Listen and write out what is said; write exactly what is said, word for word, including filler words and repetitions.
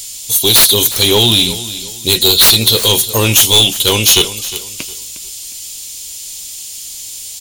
west of Kaioli, near the centre of Orangeville Township.